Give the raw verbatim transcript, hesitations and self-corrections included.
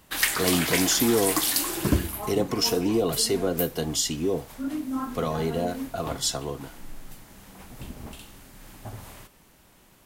La intenció era procedir a la seva detenció, però era a Barcelona.